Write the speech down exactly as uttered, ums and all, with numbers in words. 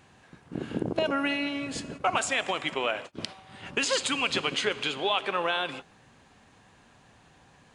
Memories. Where are my Sandpoint people at? This is too much of a trip just walking around here.